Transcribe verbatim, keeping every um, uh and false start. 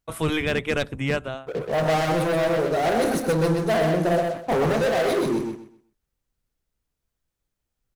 Full करके रख दिया था।